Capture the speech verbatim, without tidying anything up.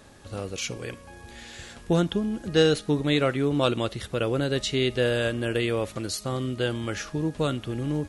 حاضر شوی یم. پوهنتون د سپوږمۍ راډیو معلوماتي خپرونه ده چې د نړۍ او افغانستان د مشهورو پوهنتونونو